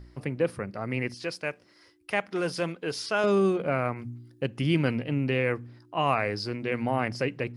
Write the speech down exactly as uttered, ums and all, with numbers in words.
something different. I mean, it's just that capitalism is so um, a demon in their eyes, in their minds. They, they